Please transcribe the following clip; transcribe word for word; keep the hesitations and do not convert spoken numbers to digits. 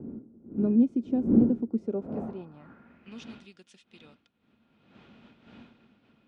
Но мне сейчас не до фокусировки зрения. Нужно двигаться вперед.